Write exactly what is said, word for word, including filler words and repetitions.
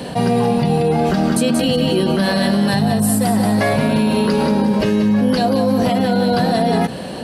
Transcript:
Jadi by my side.